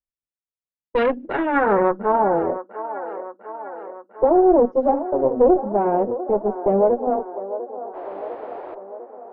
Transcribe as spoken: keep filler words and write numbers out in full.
Pois é, vai. Então, eu já recomendei vários pra você, agora eu vou